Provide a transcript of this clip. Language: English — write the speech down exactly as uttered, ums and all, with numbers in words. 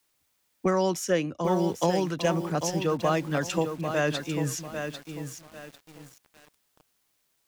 We're all saying, all, all, saying, all the Democrats all, and Joe Biden are talking about is, about is, about is